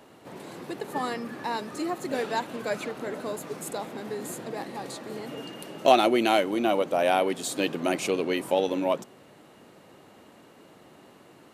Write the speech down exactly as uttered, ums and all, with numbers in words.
With the fine, um, do you have to go back and go through protocols with staff members about how it should be handled? Oh no, we know. We know what they are. We just need to make sure that we follow them right.